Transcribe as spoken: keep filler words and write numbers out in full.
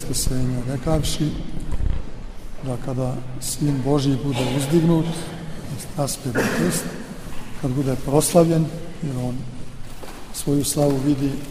Stvorenja rekavši da kada Sin Božji bude uzdignut, naspred na krst, kad bude proslavljen, jer on svoju slavu vidi